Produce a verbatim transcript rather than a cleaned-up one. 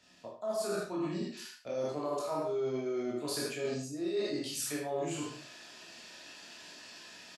un seul produit euh, qu'on est en train de conceptualiser et qui serait vendu sous